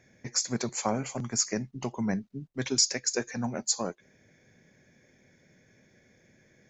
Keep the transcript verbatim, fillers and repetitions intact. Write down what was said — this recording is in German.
Text wird im Fall von gescannten Dokumenten mittels Texterkennung erzeugt.